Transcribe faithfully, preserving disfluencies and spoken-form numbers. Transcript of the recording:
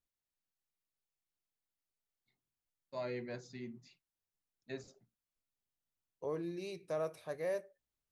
طيب يا سيدي، اسم. قول لي ثلاث حاجات